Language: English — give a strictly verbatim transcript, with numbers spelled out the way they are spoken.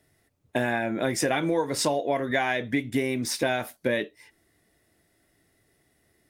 Um, like I said, I'm more of a saltwater guy, big game stuff, but